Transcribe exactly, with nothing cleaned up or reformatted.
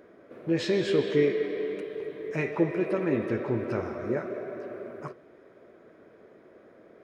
nel senso che è completamente contraria